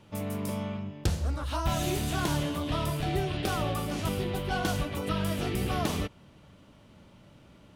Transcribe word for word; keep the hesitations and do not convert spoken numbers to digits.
And the harder you try and the longer you go, and there's nothing but love on the rise anymore.